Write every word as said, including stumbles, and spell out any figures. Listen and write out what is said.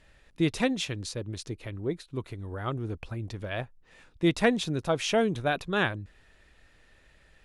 "The attention," said Mister Kenwigs, looking around with a plaintive air, "the attention that I've shown to that man."